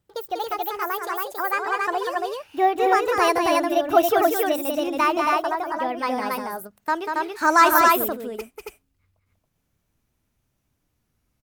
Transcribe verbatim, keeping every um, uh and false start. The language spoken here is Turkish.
Göbek göbek alan çalan ama ben böyle havayı havayı gördüğüm anda dayanamıyorum. Direkt koşuyor koşuyor üzerine üzerine derli derli falan görmen lazım. Tam bir tam bir halay sapıyım.